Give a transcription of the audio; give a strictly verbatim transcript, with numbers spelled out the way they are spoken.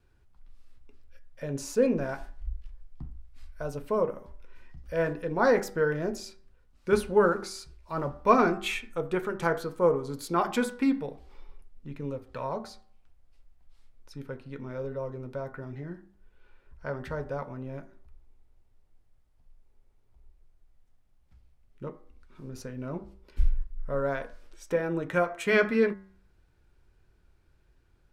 and send that as a photo. And in my experience, this works on a bunch of different types of photos. It's not just people. You can lift dogs. Let's see if I can get my other dog in the background here. I haven't tried that one yet. Nope, I'm gonna say no. All right, Stanley Cup champion.